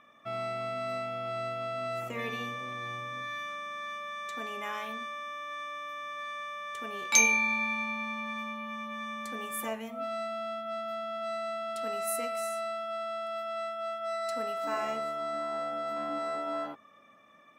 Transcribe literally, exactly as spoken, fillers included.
thirty, twenty-nine, twenty-eight, twenty-seven, twenty-six, twenty-five,